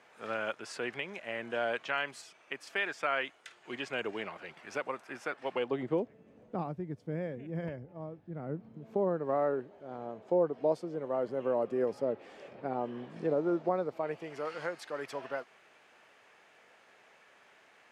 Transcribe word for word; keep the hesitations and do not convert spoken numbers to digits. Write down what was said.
uh, this evening. And uh, James, it's fair to say we just need a win, I think. Is that what, is that what we're looking for? No, I think it's fair, yeah. Uh, you know, four in a row, uh, four losses in a row is never ideal. So, um, you know, the, one of the funny things, I heard Scotty talk about